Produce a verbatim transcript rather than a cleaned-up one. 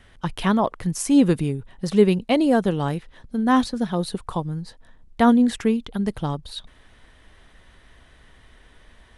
I cannot conceive of you as living any other life than that of the House of Commons, Downing Street and the clubs.